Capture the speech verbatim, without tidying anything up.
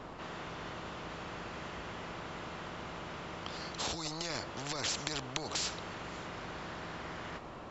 Хуйня ваш Sberbox.